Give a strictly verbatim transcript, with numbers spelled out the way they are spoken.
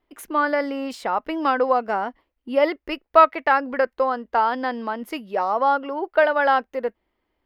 Phoenix ಮಾಲಲ್ಲಿ shopping ಮಾಡುವಾಗ ಎಲ್ಲ್ ಪಿಕ್ packet ಆಗ್ಬಿಡತ್ತೋ ಅಂತ ನನ್ ಮನ್ಸಿಗ್ ಯಾವಾಗ್ಲೂ ಕಳವಳ ಆಗ್ತಿರತ್ತೆ.